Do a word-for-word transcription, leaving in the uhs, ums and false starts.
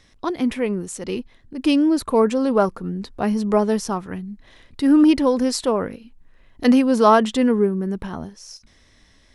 On entering the city, the king was cordially welcomed by his brother sovereign, to whom he told his story, and he was lodged in a room in the palace.